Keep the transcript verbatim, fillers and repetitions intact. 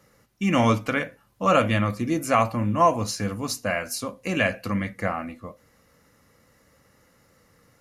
Inoltre, ora viene utilizzato un nuovo servosterzo elettromeccanico.